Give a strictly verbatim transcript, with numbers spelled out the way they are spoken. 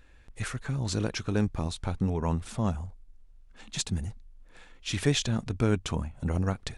if Raquel's electrical impulse pattern were on file. Just a minute. She fished out the bird toy and unwrapped it.